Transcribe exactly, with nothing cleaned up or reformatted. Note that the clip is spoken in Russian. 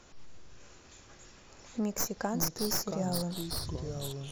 мексиканские сериалы